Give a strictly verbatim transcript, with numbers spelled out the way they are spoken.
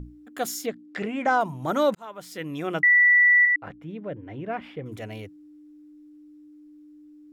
कस्य क्रीडामनोभावस्य न्यूनता अतीव नैराश्यं जनयति।